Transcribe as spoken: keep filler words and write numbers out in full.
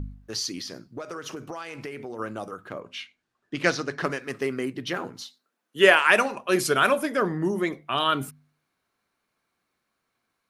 this season, whether it's with Brian Daboll or another coach, because of the commitment they made to Jones. Yeah, I don't listen. I don't think they're moving on